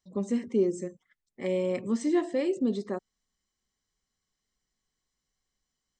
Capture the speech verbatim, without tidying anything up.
com certeza. É, você já fez meditação?